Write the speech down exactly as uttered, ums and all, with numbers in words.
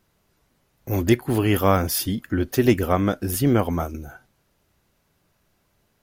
On découvrira ainsi le télégramme Zimmermann.